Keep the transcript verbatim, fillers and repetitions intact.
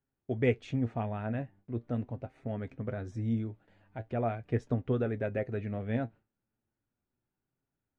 o Betinho falar, né? Lutando contra a fome aqui no Brasil, aquela questão toda ali da década de noventa.